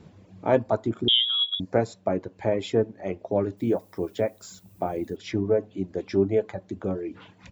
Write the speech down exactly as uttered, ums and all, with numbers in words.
I am particularly impressed by the passion and quality of projects by the children in the junior category.